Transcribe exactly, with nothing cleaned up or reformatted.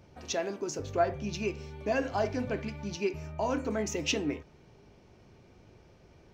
तो चैनल को सब्सक्राइब कीजिए, बेल आइकन पर क्लिक कीजिए और कमेंट सेक्शन में